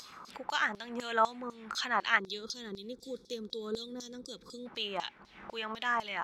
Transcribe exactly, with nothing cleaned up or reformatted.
กูก็อ่านตั้งเยอะแล้วมึงขนาดอ่านเยอะขนาดนี้นี่กูเตรียมตัวเรื่องหน้าตั้งเกือบครึ่งปีอ่ะกูยังไม่ได้เลยอ่ะ